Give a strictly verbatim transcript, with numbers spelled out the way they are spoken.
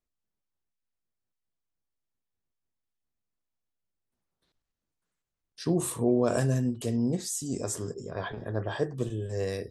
شوف، هو انا كان نفسي اصل، يعني انا بحب